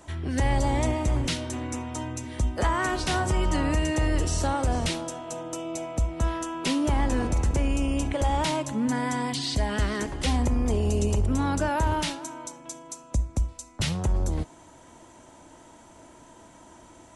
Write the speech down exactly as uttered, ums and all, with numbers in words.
Vele, lásd az idő szalad, mielőtt végleg mássá tennéd magad.